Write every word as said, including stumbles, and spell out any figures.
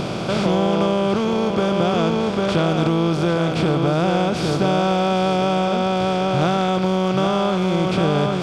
اونو رو به من چند روزه که بستم، همونایی که